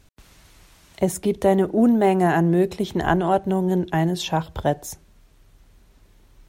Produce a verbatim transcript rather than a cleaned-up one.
Es gibt eine Unmenge an möglichen Anordnungen eines Schachbretts.